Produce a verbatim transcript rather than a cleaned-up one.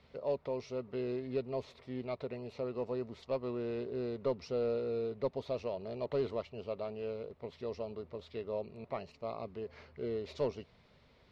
o to, żeby jednostki na terenie całego województwa były dobrze doposażone. No to jest właśnie zadanie polskiego rządu i polskiego państwa, aby stworzyć